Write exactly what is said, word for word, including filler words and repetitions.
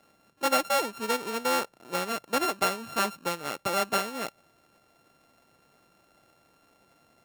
But I think it's even, even though we're not, we're not buying first bank, right? But we're buying like